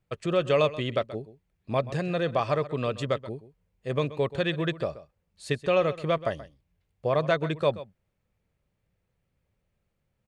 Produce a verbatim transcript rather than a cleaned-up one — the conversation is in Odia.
ପ୍ରଚୁର ଜଳ ପିଇବାକୁ, ମଧ୍ୟାହ୍ନରେ ବାହାରକୁ ନ ଯିବାକୁ ଏବଂ କୋଠରୀଗୁଡ଼ିକ ଶୀତଳ ରଖିବା ପାଇଁ ପରଦାଗୁଡ଼ିକ